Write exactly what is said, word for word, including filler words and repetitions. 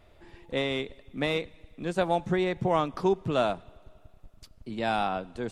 Et, mais nous avons prié pour un couple il y a deux